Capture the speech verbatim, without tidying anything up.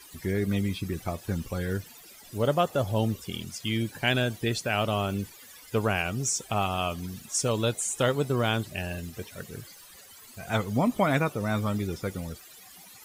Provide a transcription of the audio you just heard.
good. Maybe he should be a top ten player. What about the home teams? You kind of dished out on the Rams. Um, so let's start with the Rams and the Chargers. At one point, I thought the Rams might be the second worst.